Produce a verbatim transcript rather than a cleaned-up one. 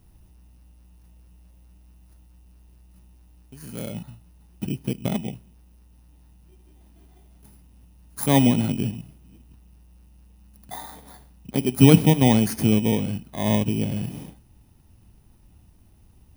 This is a Peace Bible. Psalm one hundred. Make a joyful noise to the Lord, all the earth.